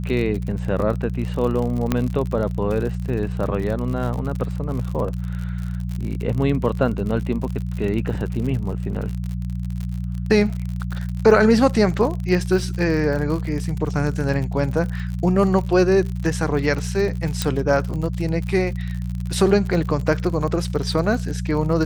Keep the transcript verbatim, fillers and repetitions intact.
que, que encerrarte a ti solo un momento para poder este desarrollar una, una persona mejor. Y es muy importante, ¿no? El tiempo que, que dedicas a ti mismo al final. Sí, pero al mismo tiempo, y esto es eh, algo que es importante tener en cuenta, uno no puede desarrollarse en soledad. Uno tiene que, solo en el contacto con otras personas es que uno